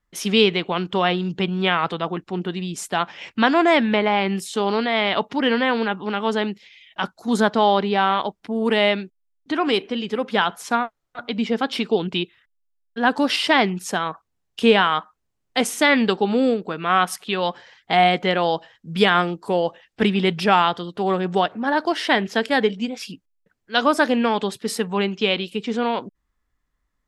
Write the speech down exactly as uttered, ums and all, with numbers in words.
si vede quanto è impegnato da quel punto di vista, ma non è melenso, non è, oppure non è una, una cosa accusatoria, oppure te lo mette lì, te lo piazza e dice facci i conti. La coscienza che ha, essendo comunque maschio, etero, bianco, privilegiato, tutto quello che vuoi, ma la coscienza che ha del dire sì. La cosa che noto spesso e volentieri, che ci sono